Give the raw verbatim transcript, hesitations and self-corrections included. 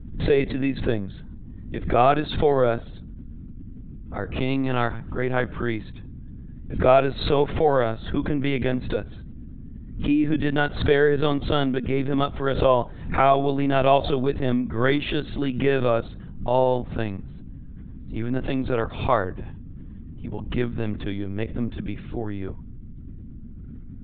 say to these things, if God is for us, our King and our great high priest, if God is so for us, who can be against us? He who did not spare his own Son, but gave him up for us all, how will he not also with him graciously give us all things? Even the things that are hard, he will give them to you, make them to be for you.